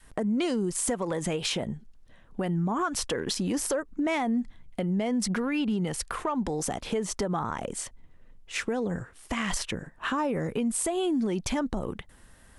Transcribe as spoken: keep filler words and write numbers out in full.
A new civilization, when monsters usurp men and men's greediness crumbles at his demise. Shriller, faster, higher, insanely tempoed.